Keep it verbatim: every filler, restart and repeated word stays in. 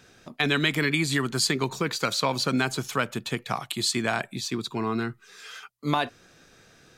And they're making it easier with the single click stuff. So all of a sudden that's a threat to TikTok. You see that? You see what's going on there? My